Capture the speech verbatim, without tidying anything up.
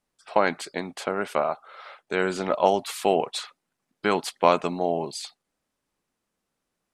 point in Tarifa there is an old fort built by the Moors.